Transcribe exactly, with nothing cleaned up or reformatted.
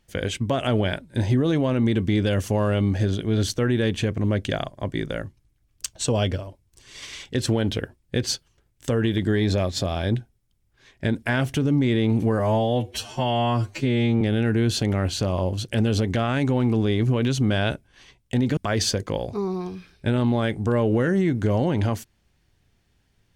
fish, but I went, and he really wanted me to be there for him. His, it was his thirty-day trip, and I'm like, yeah, I'll be there. So I go. It's winter. It's thirty degrees outside. And after the meeting, we're all talking and introducing ourselves, and there's a guy going to leave who I just met, and he goes, bicycle. Mm. And I'm like, bro, where are you going? How